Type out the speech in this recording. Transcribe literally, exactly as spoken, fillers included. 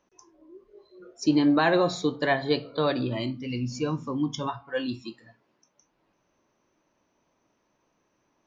Sin embargo, su trayectoria en televisión fue mucho más prolífica.